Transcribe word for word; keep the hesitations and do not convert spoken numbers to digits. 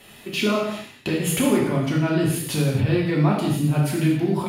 Der Historiker und Journalist Helge Mathiesen hat zu dem Buch